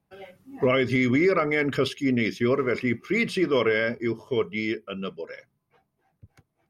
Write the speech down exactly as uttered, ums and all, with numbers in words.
Roedd hi wir angen cysgu neithiwr, felly pryd sydd orau i'w chodi yn y bore.